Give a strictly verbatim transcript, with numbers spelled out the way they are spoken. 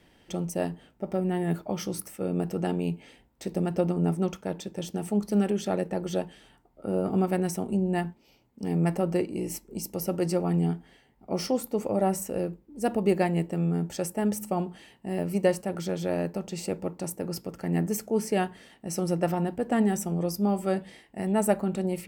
dotyczące popełnianych oszustw metodami, czy to metodą na wnuczka, czy też na funkcjonariusza, ale także omawiane są inne metody i sposoby działania oszustów oraz zapobieganie tym przestępstwom. Widać także, że toczy się podczas tego spotkania dyskusja, są zadawane pytania, są rozmowy. Na zakończenie